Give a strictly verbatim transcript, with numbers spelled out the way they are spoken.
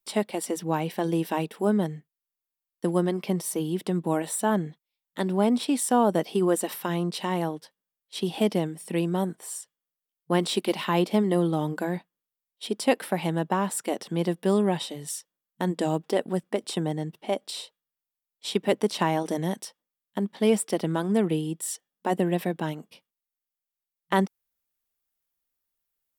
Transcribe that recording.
took as his wife a Levite woman. The woman conceived and bore a son, and when she saw that he was a fine child, she hid him three months. When she could hide him no longer, she took for him a basket made of bulrushes, and daubed it with bitumen and pitch. She put the child in it, and placed it among the reeds by the river bank. And